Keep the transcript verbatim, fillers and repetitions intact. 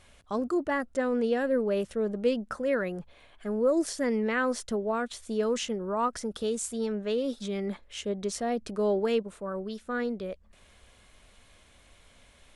I'll go back down the other way through the big clearing, and we'll send Mouse to watch the ocean rocks in case the invasion should decide to go away before we find it.